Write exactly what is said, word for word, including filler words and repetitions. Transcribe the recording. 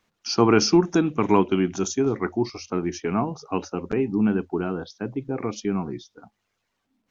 Sobresurten per la utilització de recursos tradicionals al servei d'una depurada estètica racionalista.